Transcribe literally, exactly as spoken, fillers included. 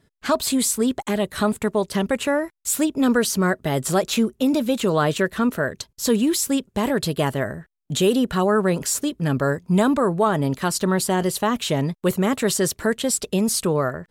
Helps you sleep at a comfortable temperature? Sleep Number Smart Beds let you individualize your comfort so you sleep better together. J D Power ranks Sleep Number number one in customer satisfaction with mattresses purchased in-store.